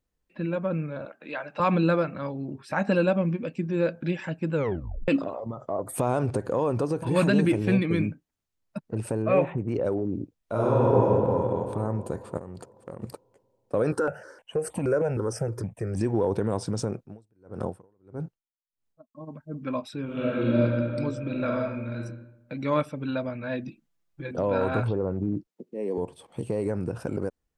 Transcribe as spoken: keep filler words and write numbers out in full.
اللبن يعني طعم اللبن او ساعات اللبن بيبقى كده ريحه كده حلو. آه ما- آه، فهمتك. اه انت قصدك هو ريحه ده اللي اللي هي بيقفلني الفلاحي دي. منه. اه. الفلاحي دي او ال... اه اه اه فهمتك فهمتك فهمتك. طب انت شفت اللبن اللي مثلا تم- تمزجه او تعمل عصير مثلا موز باللبن او فراوله باللبن؟ اه بحب العصير الموز باللبن، الجوافه باللبن عادي اه بتبقى. جوافة باللبن دي حكايه برضه، حكايه جامده، خلي بالك.